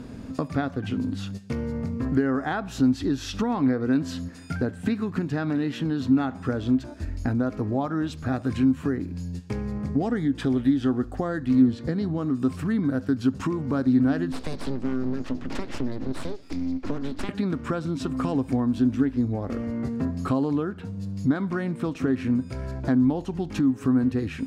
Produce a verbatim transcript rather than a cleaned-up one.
of pathogens. Their absence is strong evidence that fecal contamination is not present and that the water is pathogen-free. Water utilities are required to use any one of the three methods approved by the United States Environmental Protection Agency for detecting the presence of coliforms in drinking water: ColAlert, membrane filtration, and multiple tube fermentation.